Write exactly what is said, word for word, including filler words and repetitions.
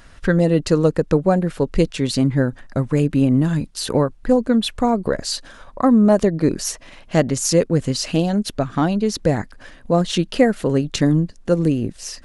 permitted to look at the wonderful pictures in her Arabian Nights or Pilgrim's Progress, or Mother Goose had to sit with his hands behind his back while she carefully turned the leaves.